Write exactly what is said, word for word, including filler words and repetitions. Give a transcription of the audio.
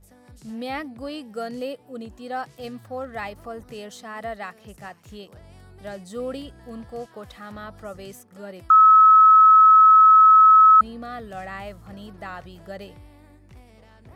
म्याकगुइगनले उनीतिर M four rifle तेर्स्याएर राखेका थिए र जोडी उनको कोठामा प्रवेश गरे भुइँमा लडाए भनी दाबी गरे।